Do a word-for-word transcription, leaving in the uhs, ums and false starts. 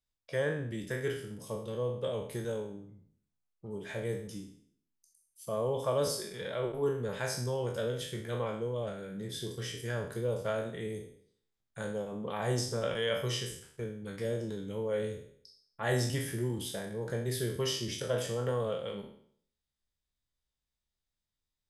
كان بيتاجر في المخدرات بقى وكده و... والحاجات دي. فهو خلاص أول ما حس إن هو ما اتقبلش في الجامعة اللي هو نفسه يخش فيها وكده، فقال إيه، أنا عايز بقى إيه أخش في المجال اللي هو إيه، عايز يجيب فلوس. يعني هو كان نفسه يخش يشتغل شغلانة.